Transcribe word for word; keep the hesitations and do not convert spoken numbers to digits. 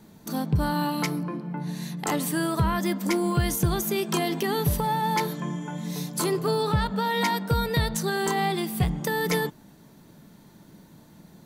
Pas. Elle fera des prouesses aussi quelquefois. Tu ne pourras pas la connaître, elle est faite de